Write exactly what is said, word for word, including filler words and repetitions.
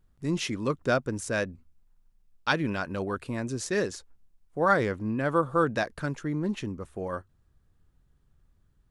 Then she looked up and said, "I do not know where Kansas is, for I have never heard that country mentioned before."